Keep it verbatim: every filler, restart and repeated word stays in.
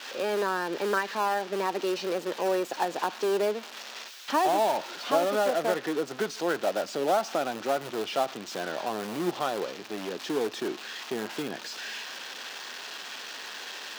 in um, in my car, the navigation isn't always as updated. How oh, it, how no, no, no, I've got a good, that's a good story about that. So last night I'm driving to the shopping center on a new highway, the uh, two oh two here in Phoenix.